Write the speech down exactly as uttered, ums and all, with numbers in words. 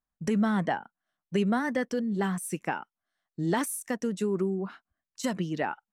ضمادة ضمادة لاصقة، لصقة جروح جبيرة.